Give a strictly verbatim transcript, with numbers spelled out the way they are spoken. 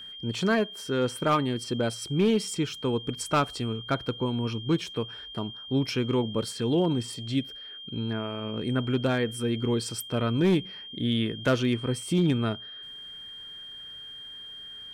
И начинает э, сравнивать себя с Месси, что вот представьте, как такое может быть, что там лучший игрок Барселоны сидит э, и наблюдает за игрой со стороны, и даже Ефросинина